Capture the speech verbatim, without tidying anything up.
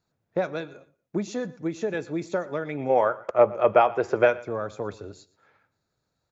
Yeah, but we should we should as we start learning more ab- about this event through our sources.